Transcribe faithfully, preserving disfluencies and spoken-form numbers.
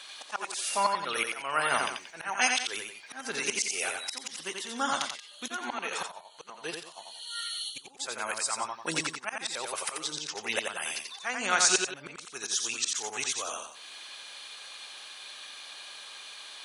how it's finally come around, and how actually, now that it is here, it's all just a bit too much. We don't mind it hot, but not this hot. You also know it's summer when you can grab yourself a frozen strawberry lemonade, tangy ice mixed with a sweet strawberry swirl.